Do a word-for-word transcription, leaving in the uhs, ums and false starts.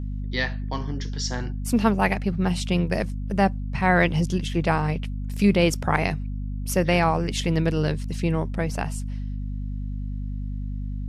Yeah, one hundred percent. Sometimes I get people messaging that if their parent has literally died a few days prior, so they are literally in the middle of the funeral process.